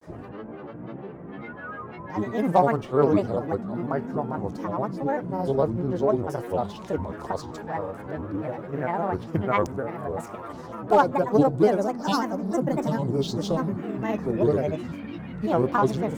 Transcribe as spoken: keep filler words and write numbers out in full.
I involuntarily had like a micro amount of talent to it when I was eleven years old. I was a flash kid, my cousin twelve. You know, like, you know, very well. But that little bit, it was like, oh, I have a little bit of talent. This and something. You know, positive